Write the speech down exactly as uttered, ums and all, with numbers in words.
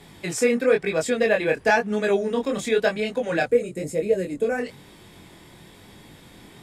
El Centro de Privación de la Libertad número uno, conocido también como la Penitenciaría del Litoral,